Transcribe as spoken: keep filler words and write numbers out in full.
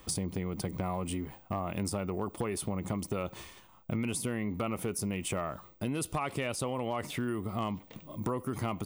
Same thing with technology uh, inside the workplace when it comes to administering benefits in H R. In this podcast, I want to walk through um, broker compensation